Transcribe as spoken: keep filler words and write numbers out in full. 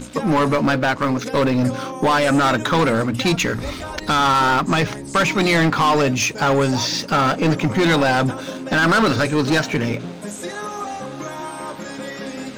more about my background with coding and why I'm not a coder. I'm a teacher. Uh, my freshman year in college, I was uh, in the computer lab, and I remember this like it was yesterday.